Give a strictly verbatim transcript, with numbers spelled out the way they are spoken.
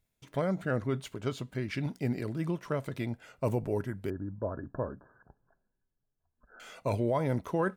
Planned Parenthood's participation in illegal trafficking of aborted baby body parts. A Hawaiian court